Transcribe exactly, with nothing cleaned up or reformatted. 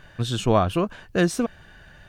是说啊，说呃司法